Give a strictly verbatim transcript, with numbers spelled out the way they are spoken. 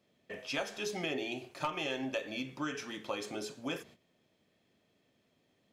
Just as many come in that need bridge replacements with